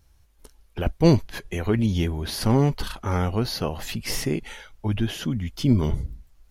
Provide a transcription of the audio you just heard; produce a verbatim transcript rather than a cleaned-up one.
La pompe est reliée au centre à un ressort fixé au-dessous du timon.